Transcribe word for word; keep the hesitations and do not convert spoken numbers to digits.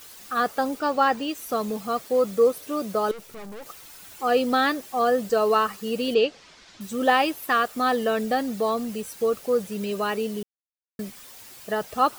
आतङ्कवादी समूहको दोस्रो दल प्रमुख अयमान अल जवाहिरीले जुलाई सातमा लन्डन बम विस्फोटको जिम्मेवारी लिए र थप